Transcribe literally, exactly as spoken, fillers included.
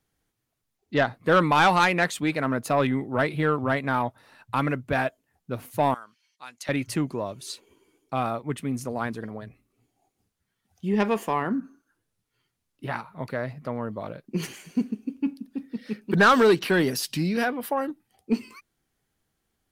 Yeah, they're a mile high next week, and I'm going to tell you right here, right now, I'm going to bet the farm on Teddy Two Gloves, uh, which means the Lions are going to win. You have a farm? Yeah, okay. Don't worry about it. But now I'm really curious. Do you have a farm?